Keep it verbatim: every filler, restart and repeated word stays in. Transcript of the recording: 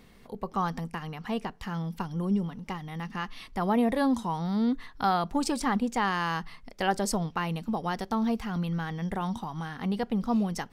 อุปกรณ์ต่างๆเนี่ยให้กับทางฝั่งนู้นอยู่เหมือนกันนะคะแต่ว่าในเรื่องของเอ่อผู้เชี่ยวชาญที่จะเราจะส่งไปเนี่ยเขาบอกว่าจะต้องให้ทางเมียนมานั้นร้องขอมาอันนี้ก็เป็นข้อมูลจาก